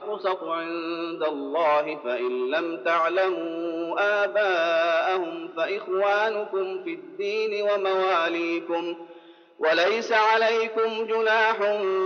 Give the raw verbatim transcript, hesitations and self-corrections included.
أقسط عند الله فإن لم تعلموا آباءهم فإخوانكم في الدين ومواليكم وليس عليكم جناح